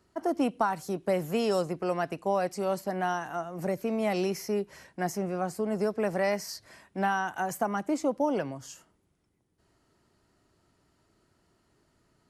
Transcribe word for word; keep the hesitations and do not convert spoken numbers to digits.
ότι υπάρχει πεδίο διπλωματικό έτσι ώστε να βρεθεί μια λύση, να συμβιβαστούν οι δύο πλευρές, να σταματήσει ο πόλεμος?